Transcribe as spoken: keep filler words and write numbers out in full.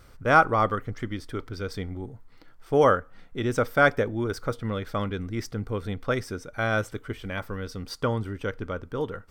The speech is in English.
That Robert contributes to it possessing Wu. four. It is a fact that Wu is customarily found in least imposing places, as the Christian aphorism, stones rejected by the builder.